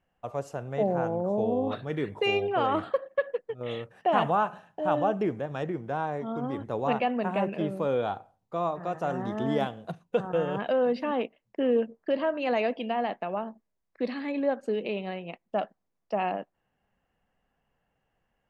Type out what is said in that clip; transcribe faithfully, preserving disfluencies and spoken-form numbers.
เพราะฉันไม่โทานโค้หกไม่ดื่มจริโค้งเหรอ กอะไรเงี้ยเออ แต่ถามว่าเออถามว่าดื่มได้ไหมดื่มได้อ๋อคุณบิ่มแต่ว่าเหมือนกันเหมือถ้าให้พนกันเออ รีเฟอร์อ่ะก็อ่ก็จะหลีกาเลี่ยง อ่าเออใช่คือคือถ้ามีอะไรก็กินได้แหละแต่ว่าคือถ้าให้เลือกซื้อเองอะไรเงี้ยจะจะ